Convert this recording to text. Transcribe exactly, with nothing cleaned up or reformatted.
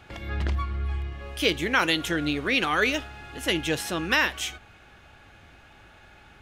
Kid, you're not entering the arena, are you? This ain't just some match.